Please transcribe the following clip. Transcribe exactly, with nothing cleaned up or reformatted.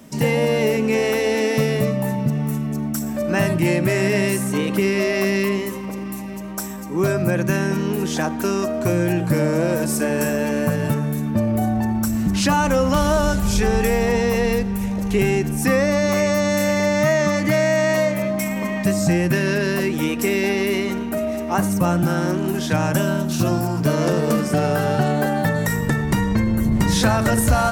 Tenge мәңгемес екен өмірдің шаттық күлкісі жарылып жүрек кетсе де түседі екен аспанның жарық жұлдызы шағырса